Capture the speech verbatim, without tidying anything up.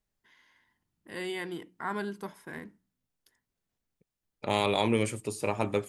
آه، يعني عمل تحفة يعني. اه لا، عمري ما شفت الصراحة الباب